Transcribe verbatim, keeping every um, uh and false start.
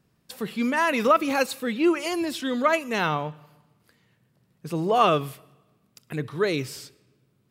for humanity, the love he has for you in this room right now, is a love and a grace